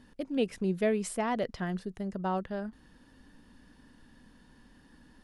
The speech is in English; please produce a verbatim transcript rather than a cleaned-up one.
It makes me very sad at times to think about her.